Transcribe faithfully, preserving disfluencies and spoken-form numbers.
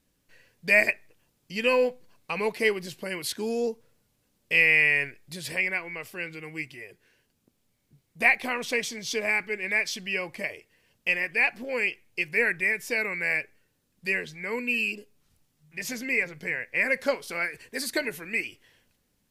that, you know, I'm okay with just playing with school and just hanging out with my friends on the weekend. That conversation should happen, and that should be okay. And at that point, if they're dead set on that, there's no need. This is me as a parent and a coach, so I, this is coming from me.